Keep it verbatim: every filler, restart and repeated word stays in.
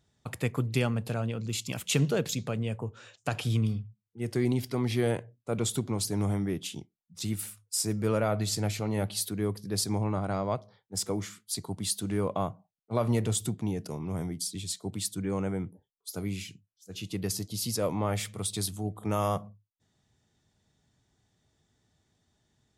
pak to je jako diametrálně odlišný. A v čem to je případně jako tak jiný? Je to jiný v tom, že ta dostupnost je mnohem větší. Dřív si byl rád, když si našel nějaký studio, kde si mohl nahrávat. Dneska už si koupíš studio a hlavně dostupný je to mnohem víc. Když si koupíš studio, nevím, stavíš, stačí ti deset tisíc a máš prostě zvuk na